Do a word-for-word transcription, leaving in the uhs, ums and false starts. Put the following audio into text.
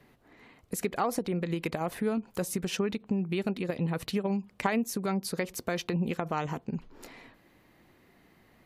Es gibt außerdem Belege dafür, dass die Beschuldigten während ihrer Inhaftierung keinen Zugang zu Rechtsbeiständen ihrer Wahl hatten.